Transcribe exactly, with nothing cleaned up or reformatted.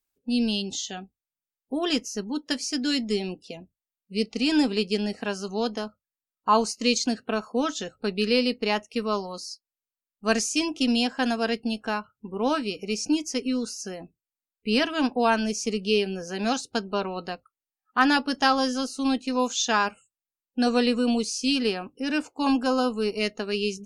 не меньше. Улицы будто в седой дымке, витрины в ледяных разводах, а у встречных прохожих побелели прядки волос, ворсинки меха на воротниках, брови, ресницы и усы. Первым у Анны Сергеевны замерз подбородок. Она пыталась засунуть его в шарф, но волевым усилием и рывком головы этого ей